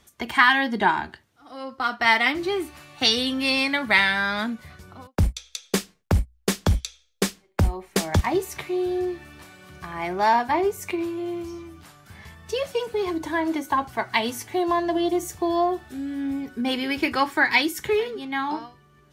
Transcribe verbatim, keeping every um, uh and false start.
The cat or the dog? Oh, Babette, I'm just hanging around. Oh. Go for ice cream. I love ice cream. Do you think we have time to stop for ice cream on the way to school? Mm, maybe we could go for ice cream, you know? Oh.